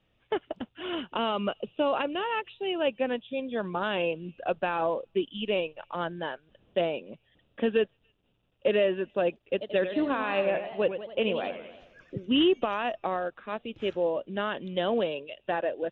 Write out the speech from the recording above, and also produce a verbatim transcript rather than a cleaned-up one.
um, so I'm not actually like going to change your minds about the eating on them thing. Cause it's, it is, it's like, it's, it's they're too high. high. With, with, anyway, we bought our coffee table not knowing that it was